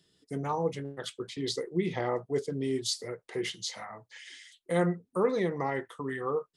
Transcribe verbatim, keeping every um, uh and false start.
the knowledge and expertise that we have with the needs that patients have. And early in my career,